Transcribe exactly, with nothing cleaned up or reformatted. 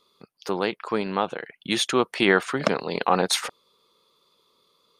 the late Queen Mother, used to appear frequently on its front.